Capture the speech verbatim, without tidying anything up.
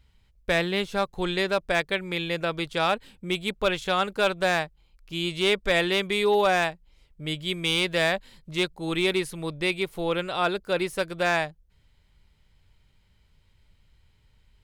पैह्‌लें शा खु'ल्ले दा पैकट मिलने दा बिचार मिगी परेशान करदा ऐ की जे एह् पैह्‌लें बी होआ ऐ। मिगी मेद ऐ जे कूरियर इस मुद्दे गी फौरन हल करी सकदा ऐ।